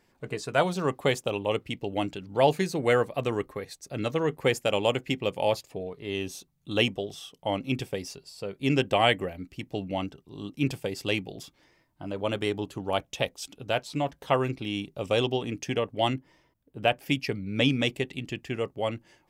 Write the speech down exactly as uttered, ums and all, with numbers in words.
Okay, so that was a request that a lot of people wanted. Rolf is aware of other requests. Another request that a lot of people have asked for is labels on interfaces. So in the diagram, people want interface labels, and they want to be able to write text. That's not currently available in two point one. That feature may make it into two point one.